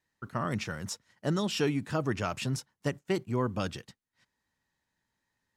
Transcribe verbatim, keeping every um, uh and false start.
for car insurance, and they'll show you coverage options that fit your budget.